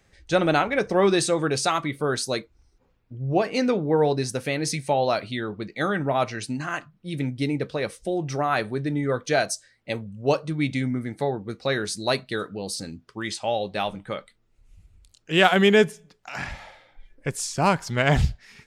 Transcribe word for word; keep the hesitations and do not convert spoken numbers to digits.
Gentlemen, I'm going to throw this over to Soppy first. Like, what in the world is the fantasy fallout here with Aaron Rodgers not even getting to play a full drive with the New York Jets? And what do we do moving forward with players like Garrett Wilson, Breece Hall, Dalvin Cook? Yeah, I mean, it's it sucks, man.